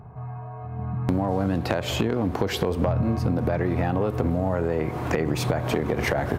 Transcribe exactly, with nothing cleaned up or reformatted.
The more women test you and push those buttons, and the better you handle it, the more they, they respect you, get attracted